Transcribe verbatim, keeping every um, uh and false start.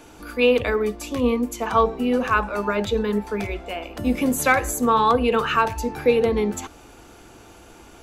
create a routine to help you have a regimen for your day. You can start small. You don't have to create an entire